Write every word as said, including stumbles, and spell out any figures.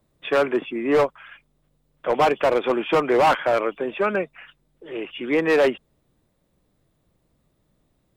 decidió tomar esta resolución de baja de retenciones, eh, si bien era